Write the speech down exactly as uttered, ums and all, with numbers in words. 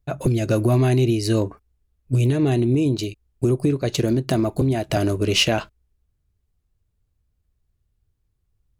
omuyaga gw'amaani erizooba gwine amaani mingi gurikwiruka kilomita makumi ataano buri shaaha.